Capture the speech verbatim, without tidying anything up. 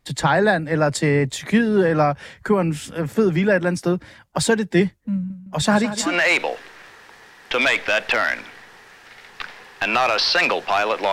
til Thailand, eller til Tyrkiet, eller køber en fed villa et eller andet sted. Og så er det det. Mm. Og så har de ikke tid. Unable to make that turn. And not a single pilot